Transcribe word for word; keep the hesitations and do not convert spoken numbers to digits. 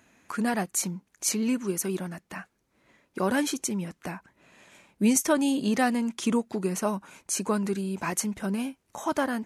그날 아침 진리부에서 일어났다. 열한 시쯤이었다. 윈스턴이 일하는 기록국에서 직원들이 맞은편에 커다란